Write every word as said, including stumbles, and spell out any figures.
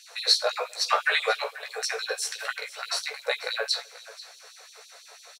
Just, uh, it's not really well, because it's definitely plastic, like, that's